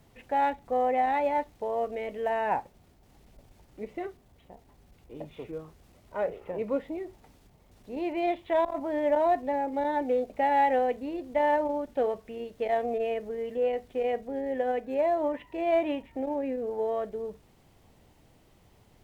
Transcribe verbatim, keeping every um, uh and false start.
Коля я померла. И все? Еще. А, что? И больше нет? Тебе, чтобы родная маменька родить да утопить, а мне бы легче было девушке речную воду.